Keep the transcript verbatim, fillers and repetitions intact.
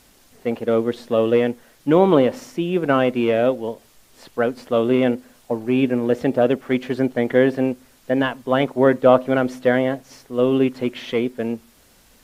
think it over slowly, and normally a seed of an idea will sprout slowly, and I'll read and listen to other preachers and thinkers, and then that blank Word document I'm staring at slowly takes shape and